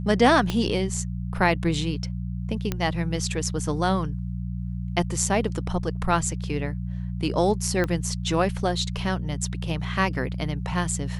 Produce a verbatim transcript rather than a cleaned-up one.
"Madame, he is!" cried Brigitte, thinking that her mistress was alone. At the sight of the public prosecutor, the old servant's joy-flushed countenance became haggard and impassive.